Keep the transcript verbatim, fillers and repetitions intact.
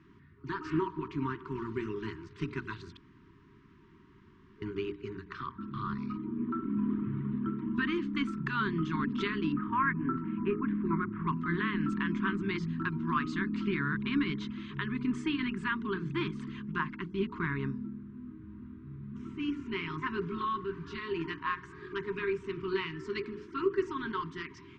That's not what you might call a real lens. Think of that as in the in the cup eye. But if this gunge or jelly hardened, it would form a proper lens and transmit a brighter, clearer image. And we can see an example of this back at the aquarium. Sea snails have a blob of jelly that acts like a very simple lens, so they can focus on an object